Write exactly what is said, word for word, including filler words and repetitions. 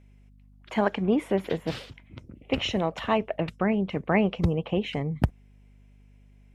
Telekinesis is a fictional type of brain-to-brain communication.